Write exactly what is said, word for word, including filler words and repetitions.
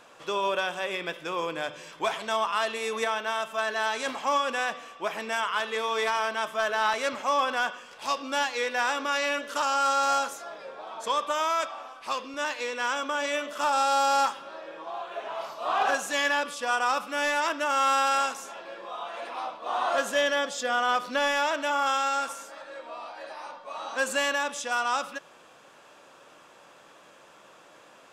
دوره هي يمثلونه، واحنا وعلي ويانا فلا يمحونه، واحنا علي ويانا فلا يمحونه، حبنا الى ما ينقاس صوتك، حبنا الى ما ينقاح، الزينب شرفنا يا ناس، الزينب شرفنا يا ناس، الزينب شرفنا.